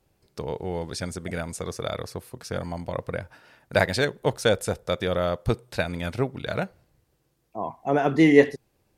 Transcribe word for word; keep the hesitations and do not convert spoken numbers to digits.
och, och känner sig begränsad och sådär, och så fokuserar man bara på det. Det här kanske också är ett sätt att göra putträningen roligare. Ja, men det är ju jätte